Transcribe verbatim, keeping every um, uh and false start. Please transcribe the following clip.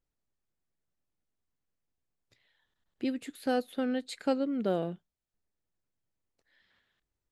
Bir buçuk saat sonra çıkalım da.